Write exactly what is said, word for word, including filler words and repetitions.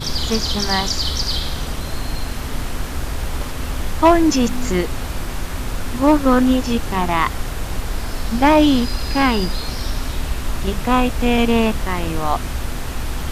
失礼します。本日ごごにじからだいいっかい議会定例会を